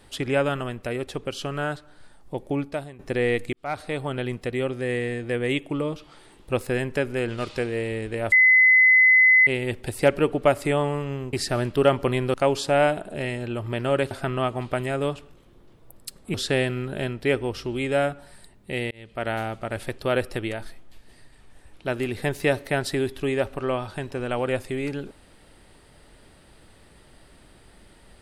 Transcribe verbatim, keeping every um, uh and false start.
auxiliado a noventa y ocho personas ocultas entre equipajes o en el interior de, de vehículos procedentes del norte de, de África. Eh, especial preocupación y se aventuran poniendo causa eh, los menores no acompañados y en, en riesgo su vida eh, para, para efectuar este viaje. Las diligencias que han sido instruidas por los agentes de la Guardia Civil